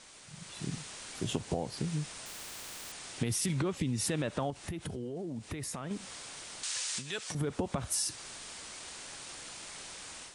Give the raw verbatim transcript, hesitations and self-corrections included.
C'est surpassé. Là. Mais si le gars finissait, mettons, T trois ou T cinq, il ne pouvait pas participer.